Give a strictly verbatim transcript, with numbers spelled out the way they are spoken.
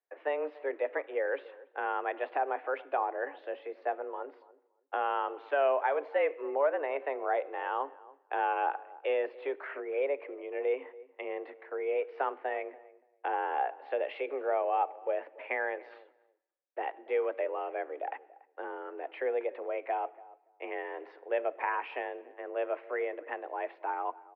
things through different years. Um, I just had my first daughter, so she's seven months. Um, so I would say more than anything right now uh, is to create a community and to create something uh, so that she can grow up with parents that do what they love every day, um, that truly get to wake up and live a passion and live a free, independent lifestyle